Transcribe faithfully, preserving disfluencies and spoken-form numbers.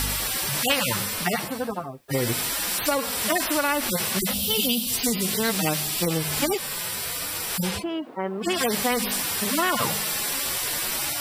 And back to the dog food. So that's what I think. The key to the earbuds is this. The key and leaving says no.